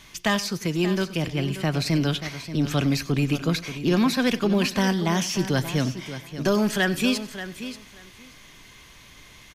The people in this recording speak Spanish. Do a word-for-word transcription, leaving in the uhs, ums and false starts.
Está sucediendo que ha realizado sendos informes jurídicos y vamos a ver cómo está la situación. Don Francisco.